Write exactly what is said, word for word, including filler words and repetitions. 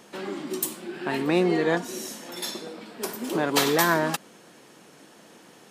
almendras, mermelada.